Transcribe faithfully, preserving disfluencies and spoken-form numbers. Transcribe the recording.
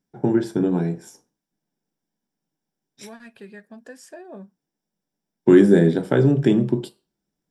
Tá conversando mais. Uai, o que que aconteceu? Pois é, já faz um tempo que